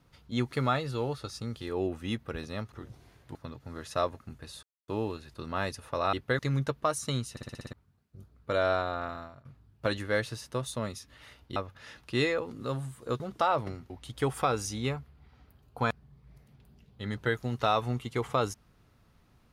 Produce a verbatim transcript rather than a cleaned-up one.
E o que mais ouço, assim, que eu ouvi, por exemplo, quando eu conversava com pessoas e tudo mais, eu falava, e tem muita paciência para para diversas situações. E, porque eu, eu, eu perguntava o que, que eu fazia com ela. E me perguntavam o que, que eu fazia